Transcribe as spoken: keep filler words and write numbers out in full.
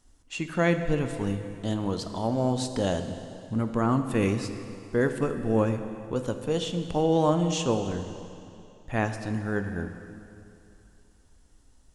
She cried pitifully and was almost dead when a brown-faced, barefoot boy with a fishing pole on his shoulder passed and heard her.